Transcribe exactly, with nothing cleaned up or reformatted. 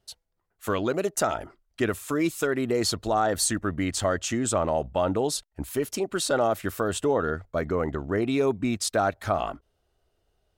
For a limited time, get a free thirty-day supply of Super Beats Heart Chews on all bundles and fifteen percent off your first order by going to radio beats dot com.